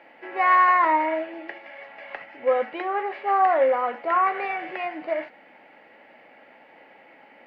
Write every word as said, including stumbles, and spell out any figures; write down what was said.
They were beautiful like diamonds in the